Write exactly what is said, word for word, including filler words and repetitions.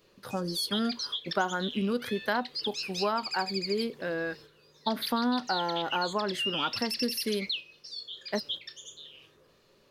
transition ou par un une autre étape pour pouvoir arriver, heu, enfin à à avoir les cheveux longs. Après est-ce que c'est est